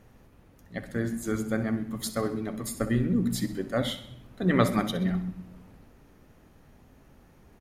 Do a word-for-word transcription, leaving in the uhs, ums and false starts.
Jak to jest ze zdaniami powstałymi na podstawie indukcji, pytasz? To nie ma znaczenia.